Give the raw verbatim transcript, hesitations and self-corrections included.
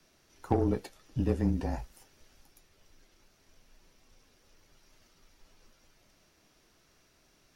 Call it living death.